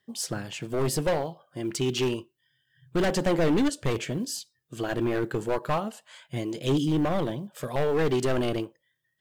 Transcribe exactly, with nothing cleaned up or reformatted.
slash voice of all M T G. We'd like to thank our newest patrons, Vladimir Gavorkov and A E Marling, for already donating.